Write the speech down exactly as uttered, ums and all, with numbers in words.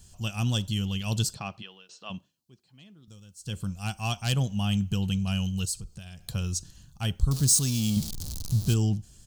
like I'm like you, like I'll just copy a list. Um, with Commander though, that's different. I I, I don't mind building my own list with that because I purposely build